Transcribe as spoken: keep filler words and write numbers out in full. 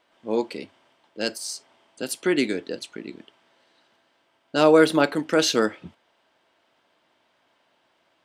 Okay, that's that's pretty good. That's pretty good. Now where's my compressor?